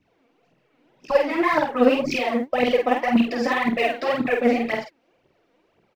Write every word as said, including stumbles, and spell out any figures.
Fue senador provincial por el departamento San Alberto en representación